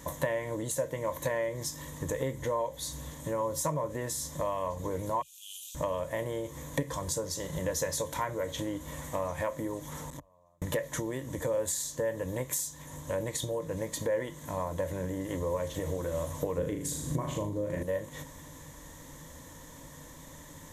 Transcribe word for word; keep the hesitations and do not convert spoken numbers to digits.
of tank, resetting of tanks, if the egg drops, you know, some of this uh, will not uh, any big concerns in, in that sense. So time will actually uh, help you uh, get through it, because then the next the next mode, the next buried, uh, definitely it will actually hold the hold the eggs much longer, and then